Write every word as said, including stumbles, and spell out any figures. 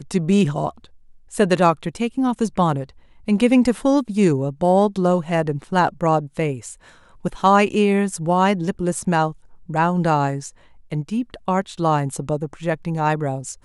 to be hot," said the doctor, taking off his bonnet and giving to full view a bald low head and flat broad face, with high ears, wide lipless mouth, round eyes, and deep arched lines above the projecting eyebrows.